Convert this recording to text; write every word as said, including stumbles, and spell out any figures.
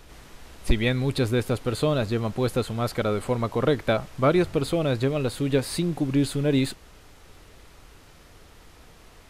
Si bien muchas de estas personas llevan puesta su máscara de forma correcta, varias personas llevan la suya sin cubrir su nariz